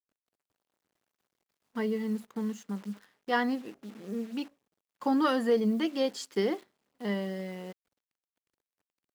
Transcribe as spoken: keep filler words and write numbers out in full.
Hayır, henüz konuşmadım. Yani, b bir konu özelinde geçti. Eee